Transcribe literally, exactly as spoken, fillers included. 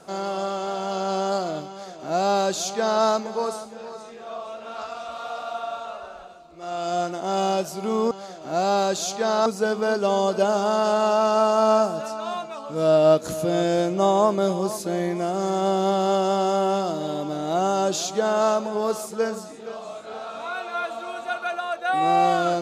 اشکم غصه من از رو اشکم ز ولادت وقف نام حسینم اشکم غسل من